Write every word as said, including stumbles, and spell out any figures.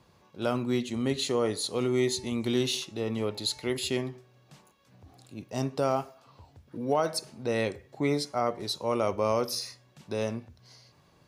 language, you make sure it's always English. Then your description, you enter what the quiz app is all about. Then